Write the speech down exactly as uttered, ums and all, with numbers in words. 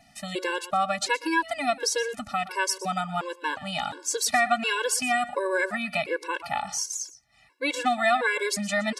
Philly Dodgeball by checking out the new episode of the podcast One-on-One with Matt Leon. Subscribe on the Odyssey app or wherever you get your podcasts. Regional rail riders in Germantown